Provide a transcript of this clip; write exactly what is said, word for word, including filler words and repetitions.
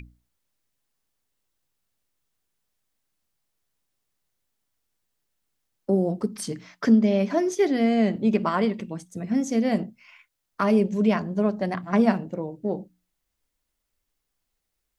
오, 그치. 근데 현실은 이게 말이 이렇게 멋있지만 현실은 아예 물이 안 들어올 때는 아예 안 들어오고